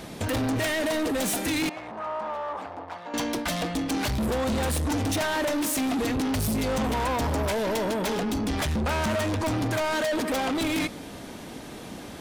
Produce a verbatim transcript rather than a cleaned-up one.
Entender el destino, voy a escuchar en silencio para encontrar el camino.